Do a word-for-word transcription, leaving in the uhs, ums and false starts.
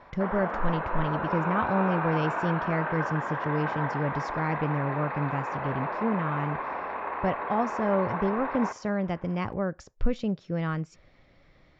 October of twenty twenty, because not only were they seeing characters and situations you had described in their work investigating QAnon, but also they were concerned that the networks pushing QAnon